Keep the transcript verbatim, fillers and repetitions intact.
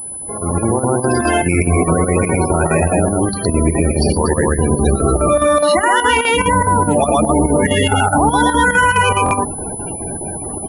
Shall we go?